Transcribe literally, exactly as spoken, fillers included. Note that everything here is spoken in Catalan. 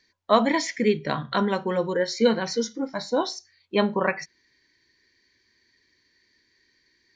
Obra escrita amb la col·laboració dels seus professors i amb correcció.